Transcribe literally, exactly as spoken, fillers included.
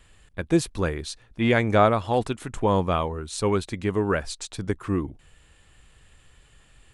At this place, the Jangada halted for twelve hours so as to give a rest to the crew.